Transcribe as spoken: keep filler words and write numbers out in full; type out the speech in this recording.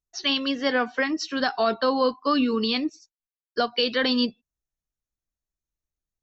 Its name is a reference to the auto worker unions located in it.